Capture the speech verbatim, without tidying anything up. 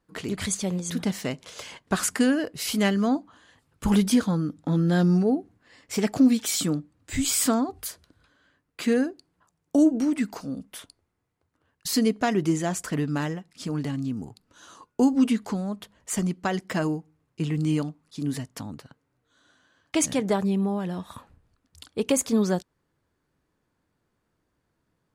clé du christianisme. Tout à fait. Parce que finalement, pour le dire en, en un mot, c'est la conviction puissante que, au bout du compte, ce n'est pas le désastre et le mal qui ont le dernier mot. Au bout du compte, ça n'est pas le chaos et le néant qui nous attendent. Qu'est-ce qui a le dernier mot alors ? Et qu'est-ce qui nous attend ?